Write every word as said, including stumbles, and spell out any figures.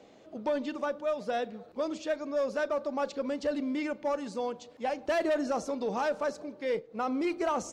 O bandido vai pro Eusébio. Quando chega no Eusébio, automaticamente ele migra para o Horizonte. E a interiorização do raio faz com que, na migração